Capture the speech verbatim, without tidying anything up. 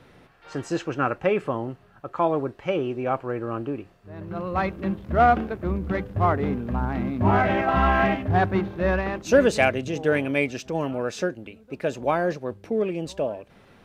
Since this was not a payphone, a caller would pay the operator on duty. Then the lightning struck the Coon Creek party line. Party line! Happy said and... Service outages during a major storm were a certainty because wires were poorly installed.